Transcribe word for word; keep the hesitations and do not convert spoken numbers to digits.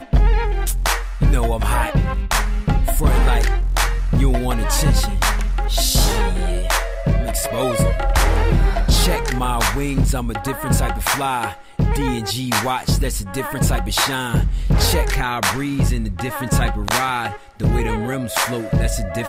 You know I'm hot. Front like you don't want attention. Shit, I'm exposing. Check my wings, I'm a different type of fly. D and G watch, that's a different type of shine. Check how I breeze in a different type of ride. The way them rims float, that's a different